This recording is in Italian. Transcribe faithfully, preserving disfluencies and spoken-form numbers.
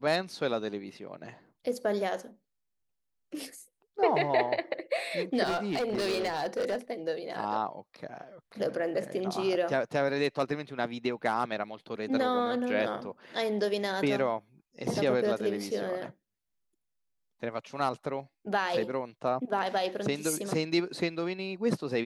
penso è la televisione. È sbagliato. No, No, hai incredibile. indovinato, in realtà hai indovinato. Ah, ok, ok, Devo prenderti ok. in No, ti, giro. ti avrei detto altrimenti una videocamera molto retro come No, no, no, oggetto, hai indovinato. però e Era sia per proprio la la televisione. televisione. Te ne faccio un altro? Sei Vai, pronta? vai, vai, Se, indo- prontissima. se indi- se indovini questo sei